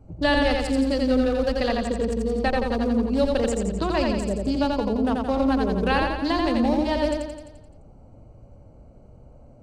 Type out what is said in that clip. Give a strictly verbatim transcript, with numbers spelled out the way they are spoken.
La reacción se dio luego de que la vicepresidenta Rosario Murillo presentó la iniciativa como una forma de honrar la memoria de